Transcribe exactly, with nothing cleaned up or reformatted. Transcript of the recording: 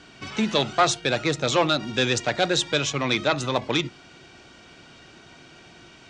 Dit el pas per aquesta zona de destacades personalitats de la política.